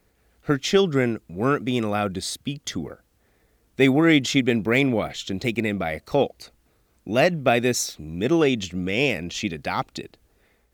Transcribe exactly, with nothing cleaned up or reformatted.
Her children weren't being allowed to speak to her. They worried she'd been brainwashed and taken in by a cult, led by this middle-aged man she'd adopted.